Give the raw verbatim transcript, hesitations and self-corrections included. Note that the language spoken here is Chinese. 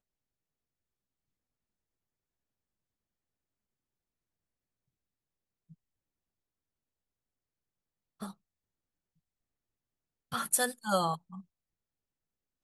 哦哦，真的哦。